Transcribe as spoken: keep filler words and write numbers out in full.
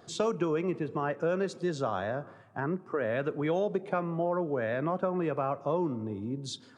So doing, it is my earnest desire and prayer that we all become more aware not only of our own needs,